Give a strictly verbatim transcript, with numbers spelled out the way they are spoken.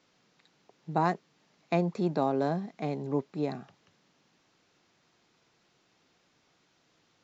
Baht N T Dollars and Rupiah